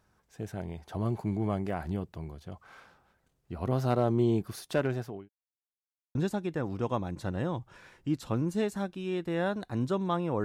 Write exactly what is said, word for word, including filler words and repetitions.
세상에 저만 궁금한 게 아니었던 거죠. 여러 사람이 그 숫자를 세서 올 전세 사기에 대한 우려가 많잖아요. 이 전세 사기에 대한 안전망이